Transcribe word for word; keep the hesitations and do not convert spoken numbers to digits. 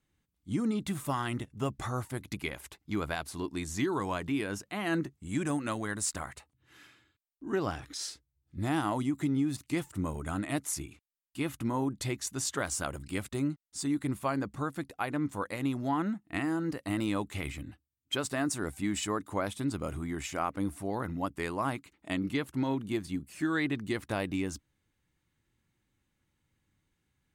You need to find the perfect gift. You have absolutely zero ideas and you don't know where to start. Relax. Now you can use gift mode on Etsy. Gift mode takes the stress out of gifting, so you can find the perfect item for anyone and any occasion. Just answer a few short questions about who you're shopping for and what they like, and gift mode gives you curated gift ideas